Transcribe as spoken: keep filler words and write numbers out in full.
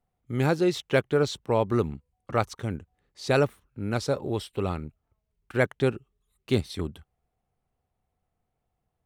مےٚ حض ٲسۍ ٹریکٹرس پرابلم رژھ کھنٛڈ سیلف نہ سا اوس تُلان ٹریکٹر کینٛہہ سیوٚد۔